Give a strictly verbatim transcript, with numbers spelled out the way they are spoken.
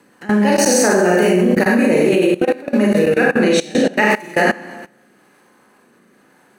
Encara s'està debatent un canvi de llei per permetre i reconèixer en la pràctica